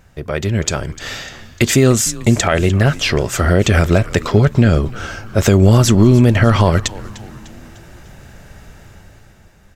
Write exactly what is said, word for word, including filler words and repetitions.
By dinner time, it feels entirely natural for her to have let the court know that there was room in her heart